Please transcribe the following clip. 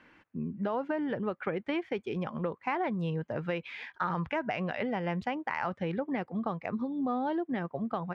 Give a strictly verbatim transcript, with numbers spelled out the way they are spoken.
đối với lĩnh vực creative thì chị nhận được khá là nhiều, tại vì um, các bạn nghĩ là làm sáng tạo thì lúc nào cũng cần cảm hứng mới, lúc nào cũng cần phải